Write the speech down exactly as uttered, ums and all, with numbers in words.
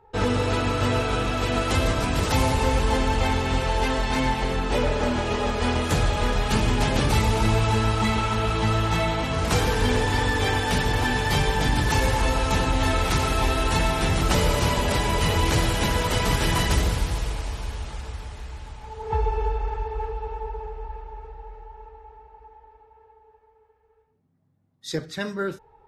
September